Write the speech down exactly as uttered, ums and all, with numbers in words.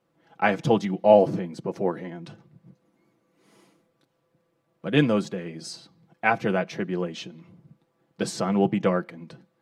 I have told you all things beforehand. But in those days, after that tribulation, the sun will be darkened,